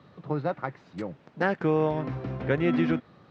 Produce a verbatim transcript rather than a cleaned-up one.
Autres attractions. D'accord. Gagner des jeux.